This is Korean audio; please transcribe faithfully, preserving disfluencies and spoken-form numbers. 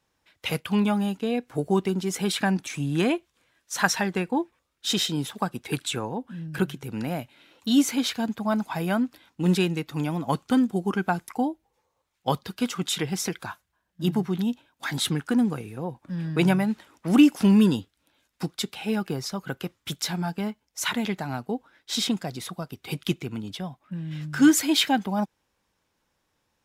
대통령에게 보고된 지 세 시간 뒤에 사살되고 시신이 소각이 됐죠. 음. 그렇기 때문에 이 세 시간 동안 과연 문재인 대통령은 어떤 보고를 받고 어떻게 조치를 했을까? 이 부분이 관심을 끄는 거예요. 음. 왜냐하면 우리 국민이 북측 해역에서 그렇게 비참하게 살해를 당하고 시신까지 소각이 됐기 때문이죠. 음. 그 세 시간 동안